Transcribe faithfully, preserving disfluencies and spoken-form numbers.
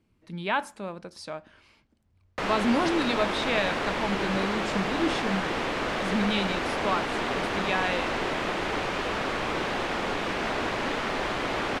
тунеядство, вот это все. Возможно ли вообще в каком-то наилучшем будущем изменение ситуации? Просто я